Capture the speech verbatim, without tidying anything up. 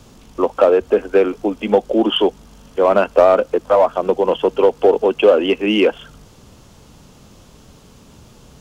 los cadetes del último curso que van a estar eh, trabajando con nosotros por ocho a diez días.